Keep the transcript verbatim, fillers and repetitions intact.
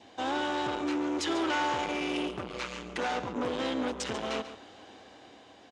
เท่าไรกลับเหมือนว่าเธอ